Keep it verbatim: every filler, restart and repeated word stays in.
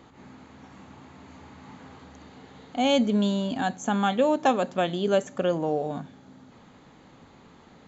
adme от самолетов отвалилось крыло